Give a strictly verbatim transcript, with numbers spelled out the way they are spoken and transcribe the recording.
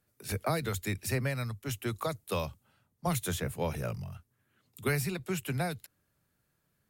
se aidosti, se ei meinannut pystyä katsoa MasterChef-ohjelmaa. Kun ei sille pysty näyttämään.